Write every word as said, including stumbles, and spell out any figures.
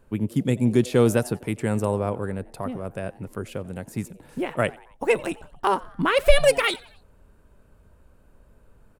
we can keep making good shows. That's what Patreon's all about. We're going to talk yeah. about that in the first show of the next season. Yeah. All right. Okay, wait. Uh, My Family Guy.